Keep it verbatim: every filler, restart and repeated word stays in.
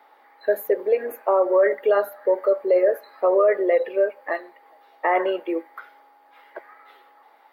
Her siblings are world-class poker players Howard Lederer and Annie Duke.